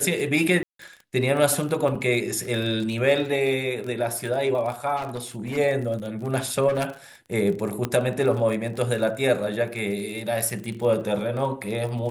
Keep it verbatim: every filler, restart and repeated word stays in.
Sí, vi que tenían un asunto con que es- el nivel de, de la ciudad iba bajando, subiendo en algunas zonas eh, por justamente los movimientos de la tierra, ya que era ese tipo de terreno que es muy